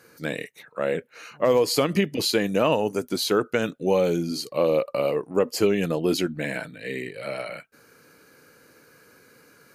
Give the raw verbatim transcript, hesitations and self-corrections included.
snake, right? Although some people say no, that the serpent was a, a reptilian, a lizard man, a uh,